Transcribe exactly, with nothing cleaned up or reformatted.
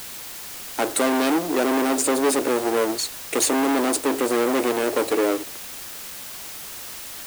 Actualment hi ha nomenats dos vicepresidents, que són nomenats pel president de Guinea Equatorial.